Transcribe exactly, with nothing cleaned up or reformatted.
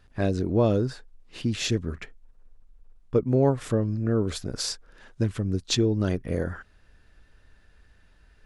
As it was, he shivered, but more from nervousness than from the chill night air.